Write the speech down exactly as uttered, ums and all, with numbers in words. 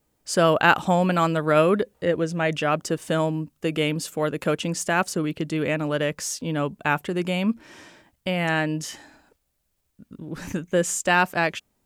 So at home and on the road, it was my job to film the games for the coaching staff so we could do analytics, you know, after the game. And the staff actually